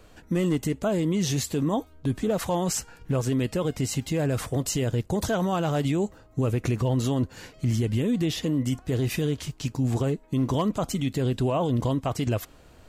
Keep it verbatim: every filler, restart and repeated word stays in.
Mais elles n'étaient pas émises justement depuis la France. Leurs émetteurs étaient situés à la frontière et contrairement à la radio ou avec les grandes ondes, il y a bien eu des chaînes dites périphériques qui couvraient une grande partie du territoire, une grande partie de la France.